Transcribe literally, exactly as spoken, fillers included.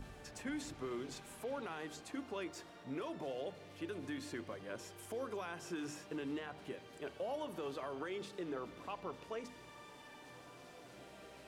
Two spoons, four knives, two plates, no bowl. She doesn't do soup, I guess. Four glasses and a napkin. And all of those are arranged in their proper place.